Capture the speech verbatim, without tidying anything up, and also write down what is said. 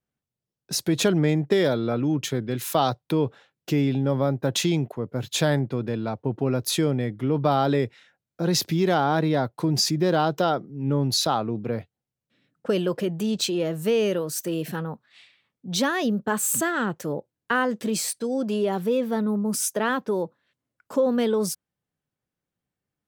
specialmente alla luce del fatto che il novantacinque per cento della popolazione globale respira aria considerata non salubre. Quello che dici è vero, Stefano. Già in passato altri studi avevano mostrato come lo